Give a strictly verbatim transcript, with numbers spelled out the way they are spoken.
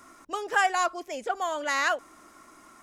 มึงเคยรอกูสี่ชั่วโมงแล้ว